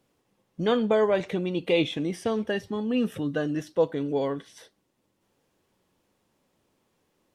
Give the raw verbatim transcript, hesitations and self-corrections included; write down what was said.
Non-verbal communication is sometimes more meaningful than the spoken words.